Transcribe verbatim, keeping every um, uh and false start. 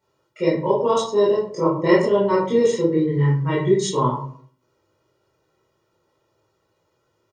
Kin oplost wurde troch bettere natuerferbindingen mei Dútslân.